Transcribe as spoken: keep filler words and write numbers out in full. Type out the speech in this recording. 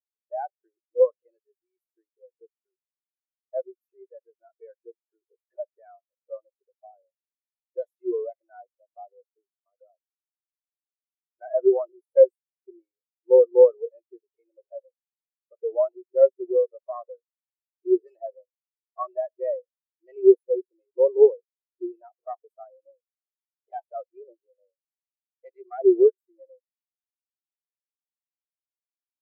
bad trees, nor can a diseased tree bear good fruit. Every tree that does not bear good fruit is cut down and thrown into the fire. Just you will recognize them by their fruit, my God. Not everyone who says to me, Lord, Lord, will enter the kingdom of heaven, but the one who does the will of the Father who is in heaven. On that day, many will say to me, Lord, Lord, do we not prophesy in your name, cast out demons in your name, and do mighty works in your name?